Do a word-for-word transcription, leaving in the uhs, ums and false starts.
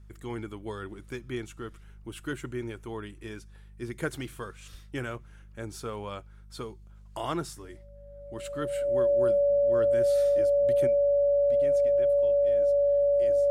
with going to the Word, with it being script, with Scripture being the authority, is is it cuts me first, you know. And so, uh, so honestly, where Scripture, where where where this is begin begins to get difficult is is.